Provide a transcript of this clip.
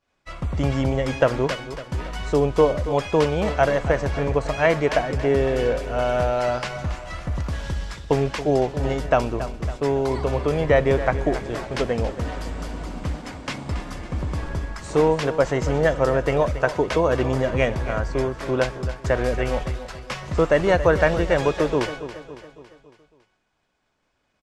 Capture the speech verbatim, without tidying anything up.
tinggi minyak hitam tu. So untuk motor ni R F S seratus lima puluh i dia tak ada uh, pengukur minyak hitam tu. So untuk motor ni dia ada takuk je untuk tengok. So lepas saya isi minyak, korang boleh tengok takuk tu ada minyak kan. ha, So itulah cara nak tengok. So tadi aku ada tanda kan botol tu.